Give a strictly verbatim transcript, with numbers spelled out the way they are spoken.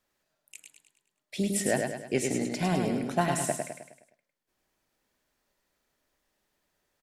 Pizza is an Italian classic.